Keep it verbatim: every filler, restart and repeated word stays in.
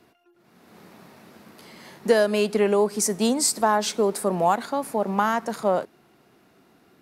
De meteorologische dienst waarschuwt voor morgen voor matige